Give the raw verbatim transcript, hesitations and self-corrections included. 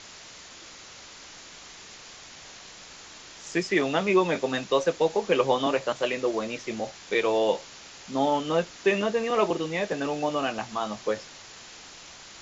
Sí, sí, un amigo me comentó hace poco que los Honor están saliendo buenísimos, pero no, no, he, te- no he tenido la oportunidad de tener un Honor en las manos, pues.